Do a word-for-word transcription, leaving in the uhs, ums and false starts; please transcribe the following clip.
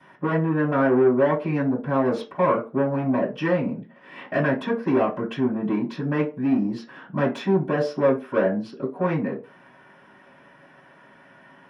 Brandon and I were walking in the Palace Park when we met Jane, and I took the opportunity to make these, my two best-loved friends, acquainted.